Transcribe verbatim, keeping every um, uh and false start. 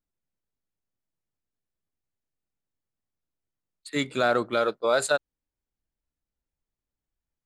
Sí, claro, claro, toda esa